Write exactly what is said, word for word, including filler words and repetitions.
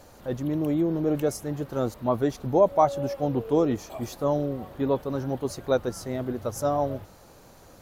é diminuir o número de acidentes de trânsito, uma vez que boa parte dos condutores estão pilotando as motocicletas sem habilitação.